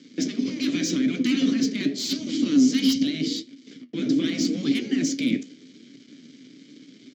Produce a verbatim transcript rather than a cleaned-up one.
ist eine Ungewissheit und dennoch ist er zuversichtlich und weiß, wohin es geht.